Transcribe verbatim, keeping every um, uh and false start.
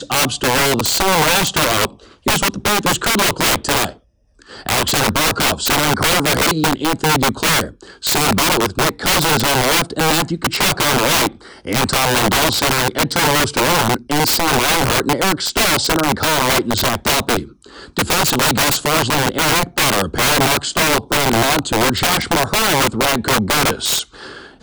obstacle, the summer obstacle. Here's what the Panthers could look like today. Alexander Barkov, Simon Carver, Hagee, and Anthony Duclair. Sam Bennett with Nick Cousins on the left and Matthew Tkachuk on the right. Anton Lundell centering Edson Osterholm and Sam Reinhart, and Eric Stahl centering Colin Wright and Zach Poppe. Defensively, Gus Forsling and Eric Better, pairing Mark Stahl with Brandon Montour, Josh Mahern with Radko Gudas.